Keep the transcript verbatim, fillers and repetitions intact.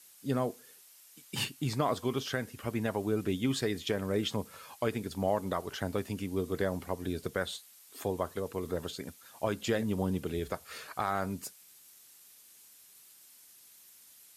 you know, he's not as good as Trent. He probably never will be. You say it's generational. I think it's more than that with Trent. I think he will go down probably as the best fullback Liverpool have ever seen. I genuinely believe that. And